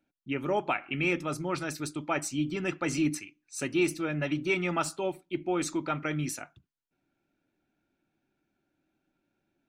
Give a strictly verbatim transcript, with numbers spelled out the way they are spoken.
Европа имеет возможность выступать с единых позиций, содействуя наведению мостов и поиску компромисса.